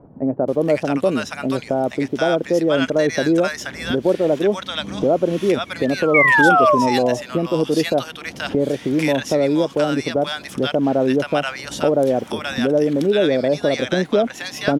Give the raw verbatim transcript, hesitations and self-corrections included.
en esta rotonda, en esta de, San Antonio, de San Antonio, en esta en principal esta arteria de entrada y salida, de salida de Puerto de la Cruz, Puerto de la Cruz que va a permitir que, que no solo los residentes, sino los sino cientos, los de cientos de turistas que recibimos cada día puedan disfrutar de esta maravillosa, maravillosa obra de arte. Obra de arte. Doy la bienvenida y agradezco la presencia